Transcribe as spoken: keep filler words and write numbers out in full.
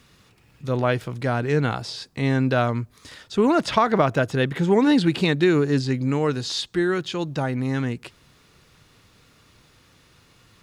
the life of God in us. And um, so we want to talk about that today, because one of the things we can't do is ignore the spiritual dynamic